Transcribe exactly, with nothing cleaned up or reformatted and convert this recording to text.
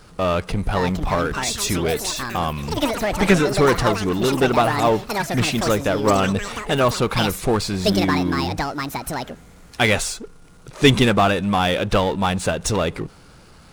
uh, compelling part to it, um, because it sort of tells you a little bit about how machines like that run, and also kind of forces you, about it in my adult mindset to like, I guess, thinking about it in my adult mindset to like